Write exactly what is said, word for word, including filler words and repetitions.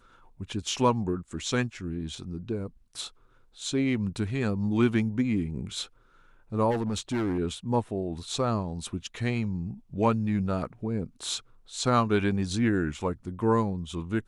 which had slumbered for centuries in the depths, seemed to him living beings, and all the mysterious, muffled sounds which came one knew not whence sounded in his ears like the groans of victims